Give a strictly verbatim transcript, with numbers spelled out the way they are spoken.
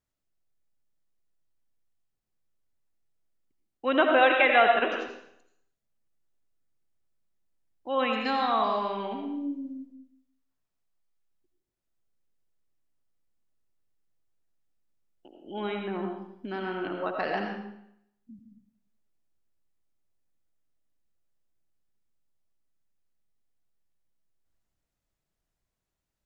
Uno peor que el otro. Uy, no. Uy, no. No, no, no, guacala.